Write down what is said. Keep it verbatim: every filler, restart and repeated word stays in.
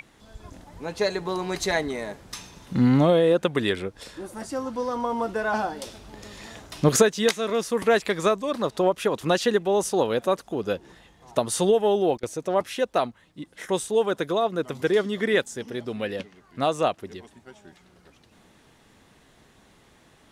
Вначале было мычание. Ну, это ближе. Но сначала была мама дорогая. Ну, кстати, если рассуждать как Задорнов, то вообще вот вначале было слово. Это откуда? Там слово логос. Это вообще там, что слово это главное, это в Древней Греции придумали, на Западе.